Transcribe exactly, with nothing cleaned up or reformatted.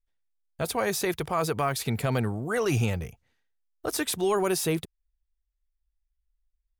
That's why a safe deposit box can come in really handy. Let's explore what a safe